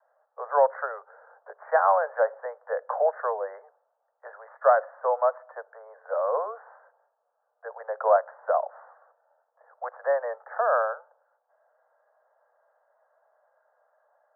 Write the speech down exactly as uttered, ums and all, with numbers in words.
Those are all true. The challenge, I think, that culturally is we strive so much to be those that we neglect self, which then in turn